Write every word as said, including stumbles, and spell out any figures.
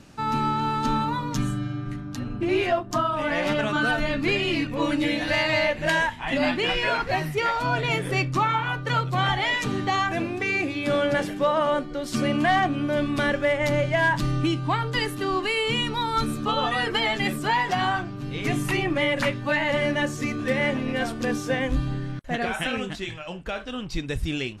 Envío poemas de mi puño y letra, te envío canciones de cuatro cuarenta, te envío las fotos cenando en Marbella y cuando estuvimos por Venezuela. Y si me recuerdas, si tengas presente. Pero sí. Un chin, un canto en un chin de silencio.